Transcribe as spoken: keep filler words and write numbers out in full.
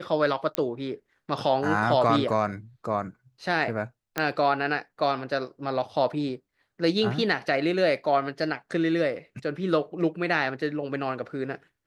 เขาไว้ล็อกประตูพี่มาคล้องอ่าคอก่อนพี่อ่ะก่อนก่อนใช่ใช่ปะอ่ากรนั้นอ่ะกรมันจะมาล็อกคอพี่แล้วยิ่งอ่ะพี่หนักใจเรื่อยๆกรมันจะหนักขึ้นเรื่อยๆจนพี่ลุกลุกไม่ได้มันจะลงไปนอนกับพื้นอ่ะ